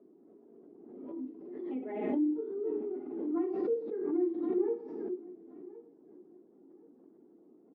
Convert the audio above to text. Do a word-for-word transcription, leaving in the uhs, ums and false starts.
Hey, Brandon. My sister, my, my